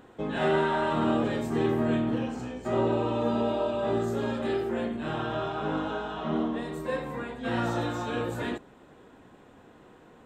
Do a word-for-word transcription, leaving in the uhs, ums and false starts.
Now it's different, yes, it's all so different now. It's different, yes, it's different.